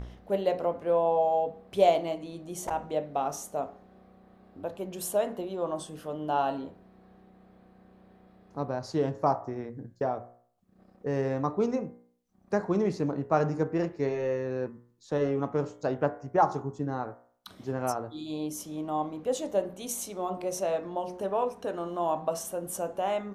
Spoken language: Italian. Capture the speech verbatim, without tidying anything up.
quelle proprio piene di, di sabbia e basta, perché giustamente vivono sui fondali. Vabbè, sì, infatti, è chiaro. Eh, ma quindi, te quindi mi sembra, mi pare di capire che sei una persona, cioè, ti piace cucinare in generale. Sì, sì, no, mi piace tantissimo, anche se molte volte non ho abbastanza tempo